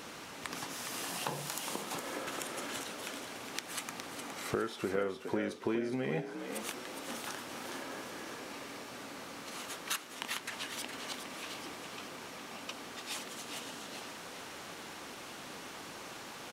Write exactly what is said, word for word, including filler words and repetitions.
First we have Please Please Me.